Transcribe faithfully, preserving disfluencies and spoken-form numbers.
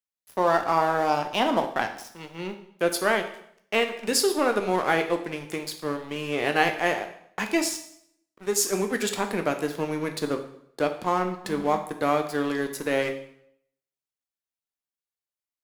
for our uh, animal friends. Mm-hmm. That's right. And this was one of the more eye-opening things for me. And I, I, I guess this, and we were just talking about this when we went to the duck pond to mm-hmm. walk the dogs earlier today.